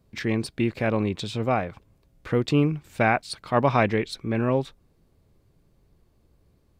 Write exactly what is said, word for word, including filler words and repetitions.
nutrients beef cattle need to survive: protein, fats, carbohydrates, minerals,